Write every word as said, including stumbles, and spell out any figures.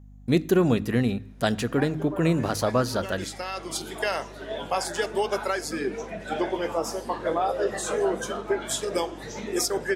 मित्र मैत्रिणी तांचे कडेन कोंकणीन भासाभास जाताली. Passa o dia todo atrás de, de documentação, papelada, e isso tira o tempo do cidadão. Esse é o